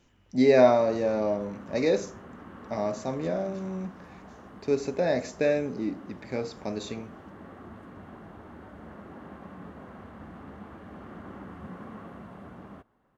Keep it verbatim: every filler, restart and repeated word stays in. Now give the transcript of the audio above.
Yeah, yeah. I guess uh, Samyang, to a certain extent, it, it becomes punishing.